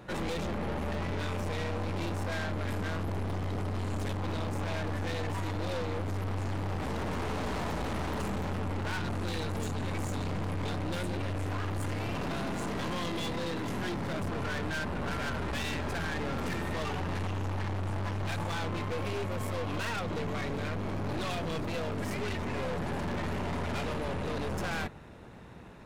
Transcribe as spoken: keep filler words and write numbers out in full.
Transmission, you know what I'm saying? We east side right now. Tipping on side of Fantasy Williams. A lot of players with the A C. But nonetheless, uh, I'm on my way to street customers right now because I got a bad tire on two four. That's why we behaving so mildly right now. You know I'm going to be on the switchboard. I don't want to blow the tire.